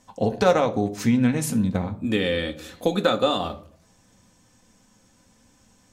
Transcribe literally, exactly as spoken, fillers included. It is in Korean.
없다라고 부인을 했습니다. 네, 거기다가